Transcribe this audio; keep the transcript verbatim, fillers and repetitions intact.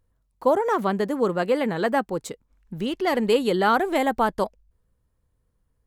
Corona வந்தது ஒரு வகைல நல்லதா போச்சு. வீட்ல இருந்தே எல்லாரும் வேல பாத்தோம்.